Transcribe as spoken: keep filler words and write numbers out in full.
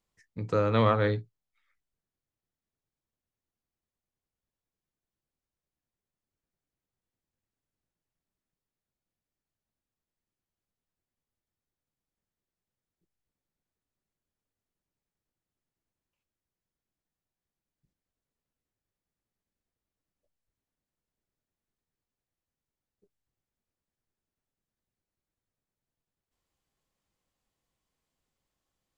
انت ناوي على ايه؟